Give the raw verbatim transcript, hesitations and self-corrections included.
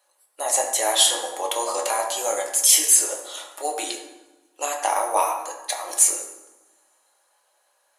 奈赞加是蒙博多和他第二任妻子波比拉达瓦的长子。